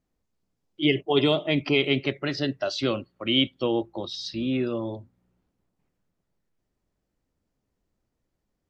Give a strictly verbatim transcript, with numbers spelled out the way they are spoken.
¿Y el pollo en qué, en qué presentación? ¿Frito, cocido?